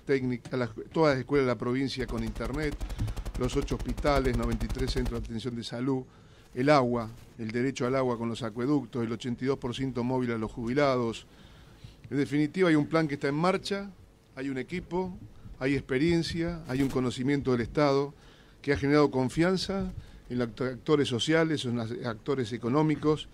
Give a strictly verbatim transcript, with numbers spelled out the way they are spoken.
técnicas, las, todas las escuelas de la provincia con internet, los ocho hospitales, noventa y tres centros de atención de salud, el agua, el derecho al agua con los acueductos, el ochenta y dos por ciento móvil a los jubilados. En definitiva, hay un plan que está en marcha, hay un equipo, hay experiencia, hay un conocimiento del Estado que ha generado confianza en los actores sociales, en los actores económicos